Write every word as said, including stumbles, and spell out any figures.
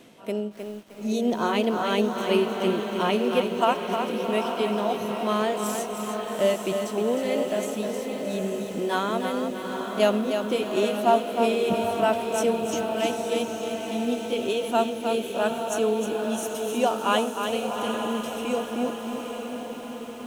in einem Eintreten eingepackt. Ich möchte nochmals äh, betonen, dass ich im Namen der Mitte-E V P-Fraktion spreche. Die Mitte-E V P-Fraktion ist für Eintreten und für